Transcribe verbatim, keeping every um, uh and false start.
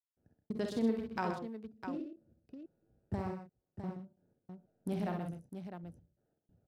Začneme byť out. Začneme byť out. Tak, tak. Nehráme, nehráme.